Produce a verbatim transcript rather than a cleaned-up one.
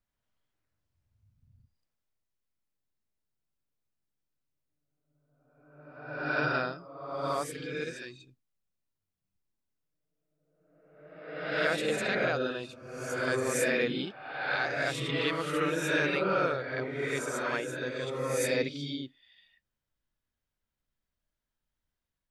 Aham. Nossa, que interessante. Eu acho que isso que agrada, né? Tipo, você faz uma série ali. a- Acho que Game of Thrones é nenhuma. É uma exceção a isso, né? Porque acho que é uma série que